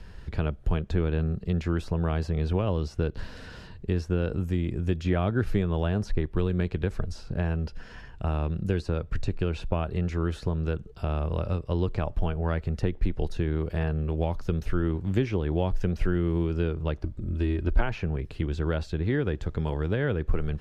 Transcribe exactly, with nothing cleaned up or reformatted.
We kind of point to it in, in Jerusalem Rising as well, is that is the, the, the geography and the landscape really make a difference. And um, there's a particular spot in Jerusalem that uh, a, a lookout point where I can take people to and walk them through, visually walk them through the like the, the, the Passion Week. He was arrested here, they took him over there, they put him in